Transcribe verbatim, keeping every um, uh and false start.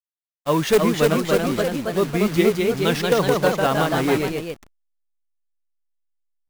औषधी वनस्पती व बीजे नष्ट होता कामा नये।